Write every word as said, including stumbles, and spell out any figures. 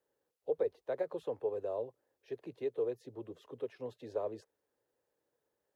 Opäť, tak ako som povedal, všetky tieto veci budú v skutočnosti závislé